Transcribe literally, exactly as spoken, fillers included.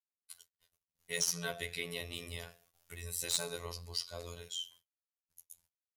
Es una pequeña niña, princesa de los buscadores.